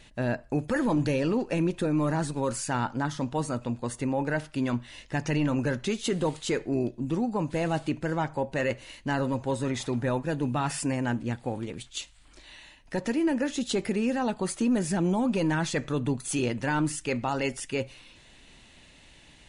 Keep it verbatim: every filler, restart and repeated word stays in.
U prvom delu emitujemo razgovor sa našom poznatom kostimografkinjom Katarinom Grčić, dok će u drugom pevati prvak opere Narodnog pozorišta u Beogradu bas Nenad Jakovljević. Katarina Grčić je kreirala kostime za mnoge naše produkcije, dramske, baletske